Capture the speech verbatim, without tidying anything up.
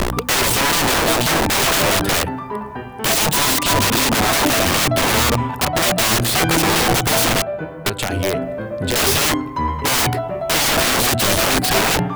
चाहिए। जैसे